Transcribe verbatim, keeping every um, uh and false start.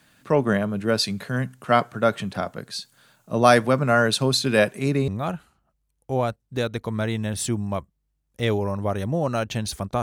program addressing current crop production topics. A live webinar is hosted at eight a.m. Och att det, att det kommer in en summa euron varje månad känns fantastiskt.